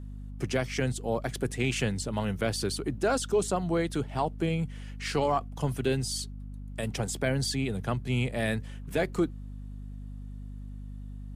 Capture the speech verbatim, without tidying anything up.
projections or expectations among investors. So it does go some way to helping shore up confidence and transparency in the company, and that could